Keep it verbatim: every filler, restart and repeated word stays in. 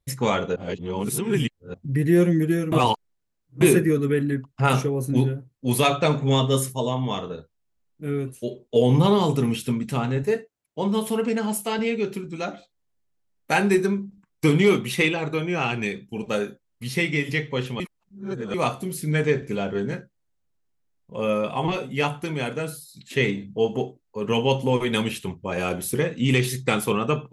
disk vardı. Biliyor mu? Biliyorum biliyorum. Ha, Nasıl ediyordu belli tuşa ha, u- basınca. uzaktan kumandası falan vardı. Evet. O, ondan aldırmıştım bir tane de. Ondan sonra beni hastaneye götürdüler. Ben dedim dönüyor bir şeyler dönüyor hani burada bir şey gelecek başıma. Bir baktım sünnet ettiler beni. Ee, ama yattığım yerden şey o, bu, robotla oynamıştım bayağı bir süre. İyileştikten sonra da